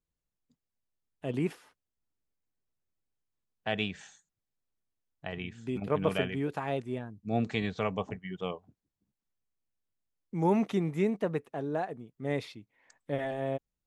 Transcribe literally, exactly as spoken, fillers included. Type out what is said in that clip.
أليف. أليف. أليف ممكن بيتربى نقول في أليف. البيوت عادي يعني. ممكن يتربى في البيوت اه. ممكن دي انت بتقلقني، ماشي. آه